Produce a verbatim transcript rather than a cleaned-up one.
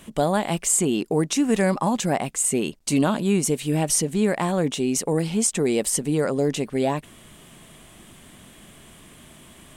Bella X C, or Juvederm Ultra X C. Do not use if you have severe allergies or a history of severe allergic reactions.